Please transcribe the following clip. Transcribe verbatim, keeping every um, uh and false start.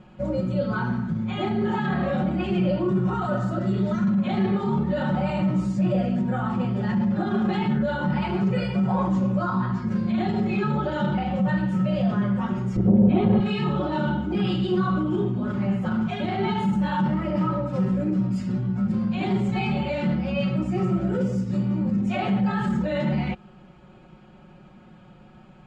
Illa, en radio, nej det hon hör så illa. En moder, nej hon ser inte bra heller. Hon vänder, nej hon vet om så vad. En viola, nej hon kan inte spela en takt. En viola, nej inga blommor nästan. En väska, nej det har hon fått runt. En spegel, nej hon ser så ruskig ut. En kasper, nej